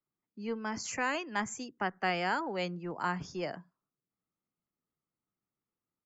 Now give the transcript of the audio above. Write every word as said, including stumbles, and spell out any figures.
You must try Nasi Pattaya when you are here